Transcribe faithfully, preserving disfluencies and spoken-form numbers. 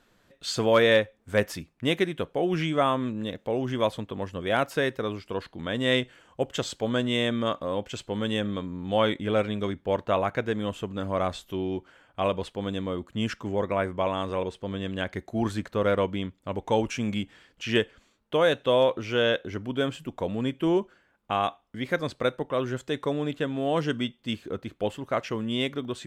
svoje veci. Niekedy to používam, nie, používal som to možno viacej, teraz už trošku menej. Občas spomeniem, občas spomeniem môj e-learningový portál Akadémia osobného rastu, alebo spomeniem moju knižku Work-Life Balance, alebo spomeniem nejaké kurzy, ktoré robím, alebo coachingy. Čiže to je to, že, že budujem si tú komunitu a vychádzam z predpokladu, že v tej komunite môže byť tých, tých poslucháčov niekto, kto si